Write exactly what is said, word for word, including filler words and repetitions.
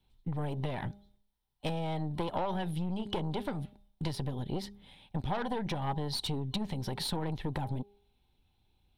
right there. And they all have unique and different disabilities, and part of their job is to do things like sorting through government